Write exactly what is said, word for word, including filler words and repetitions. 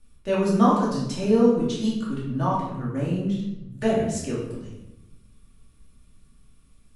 There was not a detail which he could not have arranged very skilfully.